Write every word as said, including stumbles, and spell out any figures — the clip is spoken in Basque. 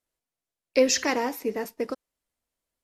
Euskaraz idazteko